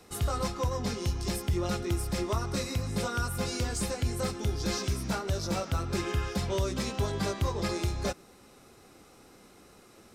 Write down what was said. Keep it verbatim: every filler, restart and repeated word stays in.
Стану коло мийки співати, співати, засмієшся і задужиш, і станеш гадати. Ой, дівонька, коло мийка.